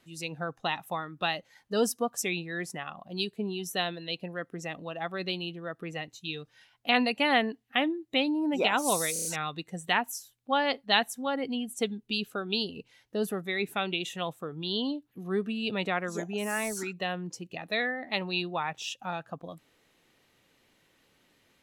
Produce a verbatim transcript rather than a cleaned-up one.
using her platform, but those books are yours now and you can use them and they can represent whatever they need to represent to you. And again, I'm banging the yes. gavel right now because that's what that's what it needs to be for me. Those were very foundational for me. Ruby, my daughter yes. Ruby and I read them together and we watch a couple of